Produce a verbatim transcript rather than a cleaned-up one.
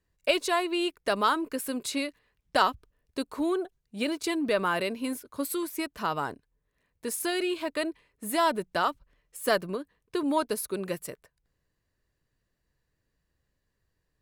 H I V یِکۍ تمام قٕسم چھِ تپھ تہٕ خوٗن یِنہٕ چین بٮ۪مارین ہٕنٛز خصوٗصیت تھاوان، تہٕ سٲری ہٮ۪کن زیادٕ تپھ، صدمہٕ تہٕ موتس کُن گٔژھتھ۔